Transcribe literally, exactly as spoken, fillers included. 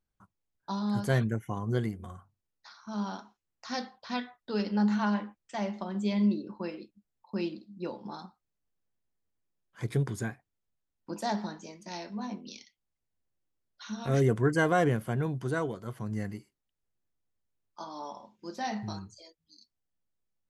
他啊，在你的房子里吗？他他他对，那他在房间里会会有吗？还真不在。不在房间，在外面。他呃，是也不是在外边，反正不在我的房间里。哦，不在房嗯，间里。